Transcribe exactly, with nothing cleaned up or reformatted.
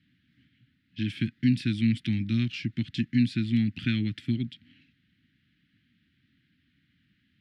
J'ai fait une saison standard, je suis parti une saison après à Watford.